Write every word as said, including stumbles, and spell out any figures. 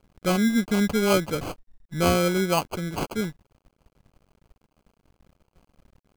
Then he came towards us, merrily watching the street.